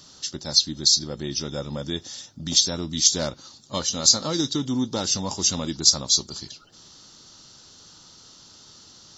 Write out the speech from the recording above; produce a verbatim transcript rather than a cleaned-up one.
به تصویر رسیده و به اجرا در اومده بیشتر و بیشتر آشنا هستن. آقای دکتر درود بر شما، خوش آمدید به سن افسوس بخیر.